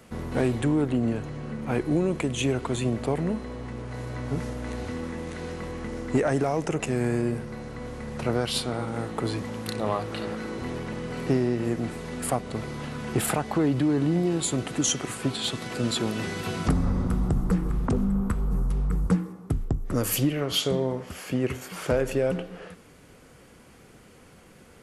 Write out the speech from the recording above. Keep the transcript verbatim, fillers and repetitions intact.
Hai due linee, hai uno che gira così intorno eh? e hai l'altro che attraversa così. La macchina. E fatto. E fra quei due linee sono tutte superfici sotto tensione. Na vier of zo, vier, vijf jaar